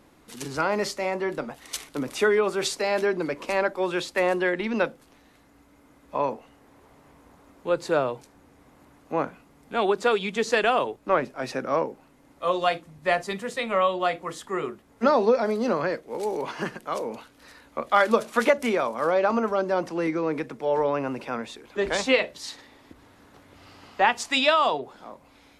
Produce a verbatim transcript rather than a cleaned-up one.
The design is standard, the, the materials are standard, the mechanicals are standard, even the... Oh. What's O? What? No, what's O? You just said O. No, I, I said O. Oh, like that's interesting, or oh, like we're screwed? No, look, I mean, you know, hey, whoa, oh. All right, look, forget the O, all right? I'm gonna run down to legal and get the ball rolling on the countersuit, okay? The chips. That's the O. Oh.